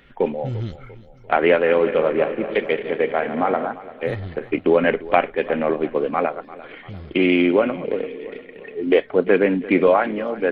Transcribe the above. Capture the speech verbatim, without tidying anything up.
como uh-huh. a día de hoy todavía existe, que es S T K en Málaga, eh, uh-huh. se sitúa en el Parque Tecnológico de Málaga. Uh-huh. Y bueno, eh, después de veintidós años de